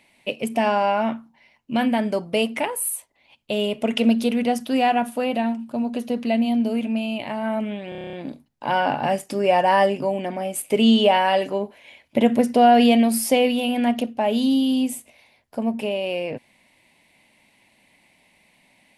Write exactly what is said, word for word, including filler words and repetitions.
eh, Estaba mandando becas eh, porque me quiero ir a estudiar afuera, como que estoy planeando irme a, mm, a, a estudiar algo, una maestría, algo, pero pues todavía no sé bien a qué país, como que